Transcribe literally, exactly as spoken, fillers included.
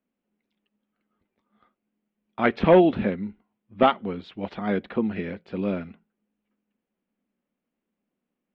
I told him that was what I had come here to learn.